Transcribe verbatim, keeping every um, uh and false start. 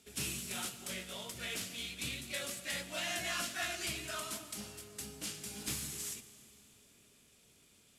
Nunca puedo percibir que usted huele a peligro.